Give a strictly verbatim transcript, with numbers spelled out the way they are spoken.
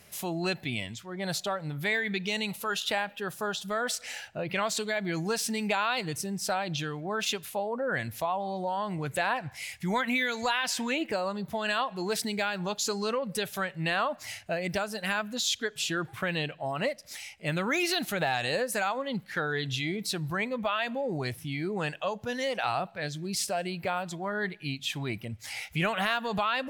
Philippians. We're going to start in the very beginning, first chapter, first verse. Uh, you can also grab your listening guide that's inside your worship folder and follow along with that. If you weren't here last week, uh, let me point out the listening guide looks a little different now. Uh, it doesn't have the scripture printed on it. And the reason for that is that I want to encourage you to bring a Bible with you and open it up as we study God's word each week. And if you don't have a Bible,